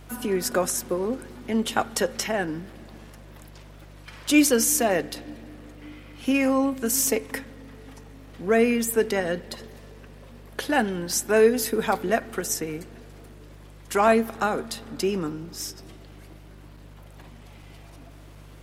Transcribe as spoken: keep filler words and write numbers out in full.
Matthew's Gospel in chapter ten. Jesus said, "Heal the sick, raise the dead, cleanse those who have leprosy, drive out demons."